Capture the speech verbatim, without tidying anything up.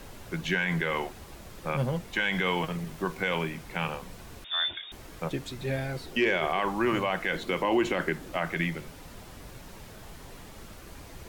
the Django, uh, uh-huh. Django and Grappelli kind of uh, gypsy jazz. Yeah, I really like that stuff. I wish I could I could even